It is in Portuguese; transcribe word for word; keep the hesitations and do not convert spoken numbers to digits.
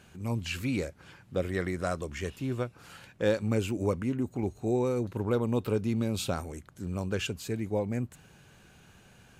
não desvia da realidade objetiva, mas o Abílio colocou o problema noutra dimensão e que não deixa de ser igualmente